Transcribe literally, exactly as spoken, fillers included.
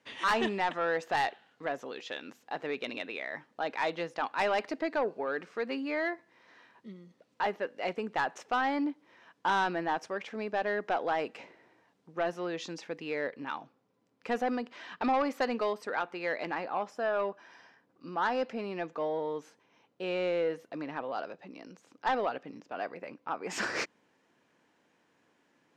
I never set resolutions at the beginning of the year. Like, I just don't. I like to pick a word for the year. Mm. I th- I think that's fun, um, and that's worked for me better. But, like, resolutions for the year, no. Because I'm, like, I'm always setting goals throughout the year. And I also, my opinion of goals is, I mean, I have a lot of opinions. I have a lot of opinions about everything, obviously.